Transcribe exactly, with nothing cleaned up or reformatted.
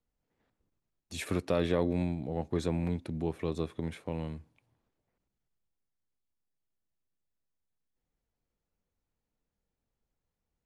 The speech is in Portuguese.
desfrutar de algum, alguma coisa muito boa filosoficamente falando.